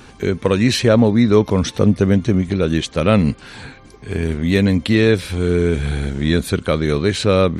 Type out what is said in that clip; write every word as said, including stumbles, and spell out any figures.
Eh, por allí se ha movido constantemente Mikel Ayestarán, eh, bien en Kiev, eh, bien cerca de Odessa,